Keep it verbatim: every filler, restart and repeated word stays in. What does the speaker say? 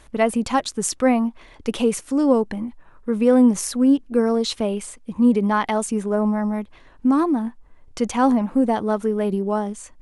but as he touched the spring, the case flew open, revealing the sweet, girlish face. It needed not Elsie's low-murmured "Mama" to tell him who that lovely lady was.